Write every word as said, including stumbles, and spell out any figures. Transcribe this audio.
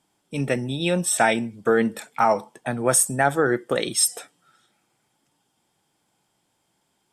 in the neon sign burned out and was never replaced.